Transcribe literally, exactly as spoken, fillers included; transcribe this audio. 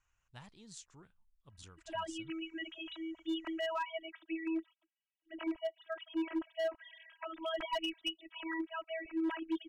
That is true, observed Tennyson. I value these medications even though I have experienced the benefits firsthand, so I would love to have you speak to parents out there who might be